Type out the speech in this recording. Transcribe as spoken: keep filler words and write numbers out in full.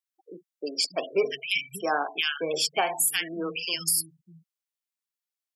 değiştirir. Ya işte sen biliyorsun.